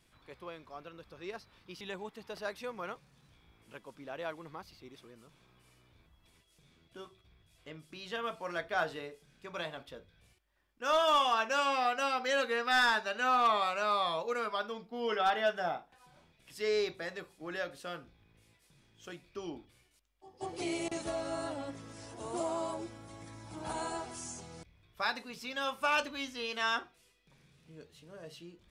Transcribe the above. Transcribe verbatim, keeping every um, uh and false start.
que estuve encontrando estos días. Y si les gusta esta sección, bueno, recopilaré algunos más y seguiré subiendo. En pijama por la calle. ¿Qué por ahí Snapchat? No, no, no, mira lo que me manda. No, no, uno me mandó un culo, Arianda. Sí, pendejo culeo que son. Soy tú. Fat cuisino, fat cuisina. Si no es así,